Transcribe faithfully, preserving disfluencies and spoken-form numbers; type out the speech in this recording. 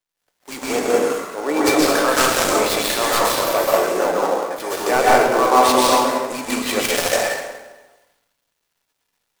We win the marines of the country, we see some like I know. And so with that, I will also, we do just that.